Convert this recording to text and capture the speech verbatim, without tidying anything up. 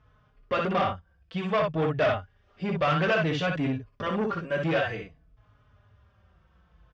पद्मा किंवा पोड्डा ही बांगलादेशातील प्रमुख नदी आहे.